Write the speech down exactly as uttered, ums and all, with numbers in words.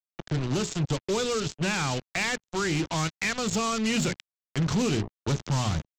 You can listen to Oilers Now ad-free on Amazon Music, included with Prime.